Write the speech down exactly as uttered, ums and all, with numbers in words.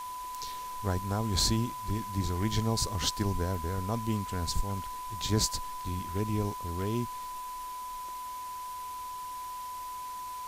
Right now you see the, these originals are still there, they are not being transformed, it's just the radial array